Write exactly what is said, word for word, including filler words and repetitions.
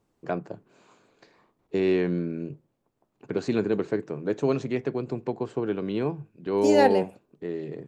encanta. Em, pero sí, lo entiendo perfecto. De hecho, bueno, si quieres te cuento un poco sobre lo mío. Sí, Yo dale. eh,